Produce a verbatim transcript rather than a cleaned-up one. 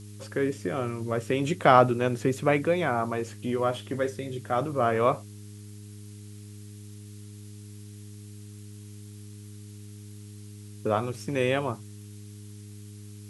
Oscar esse ano. Vai ser indicado, né? Não sei se vai ganhar, mas que eu acho que vai ser indicado, vai, ó. Lá no cinema.